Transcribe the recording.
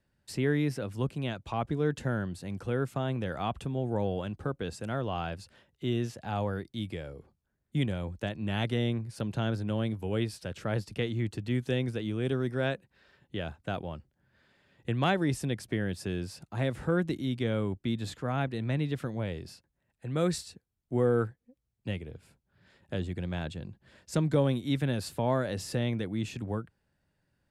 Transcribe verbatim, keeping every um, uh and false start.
series of looking at popular terms and clarifying their optimal role and purpose in our lives is our ego. You know, that nagging, sometimes annoying voice that tries to get you to do things that you later regret. Yeah, that one. In my recent experiences, I have heard the ego be described in many different ways, and most were negative, as you can imagine. Some going even as far as saying that we should work